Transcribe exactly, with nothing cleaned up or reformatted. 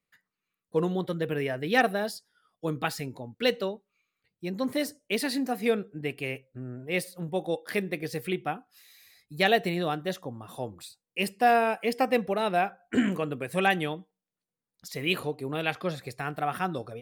con un montón de pérdida de yardas o en pase incompleto. Y entonces esa sensación de que mmm, es un poco gente que se flipa, ya la he tenido antes con Mahomes. Esta, esta temporada, cuando empezó el año, se dijo que una de las cosas que estaban trabajando o que habían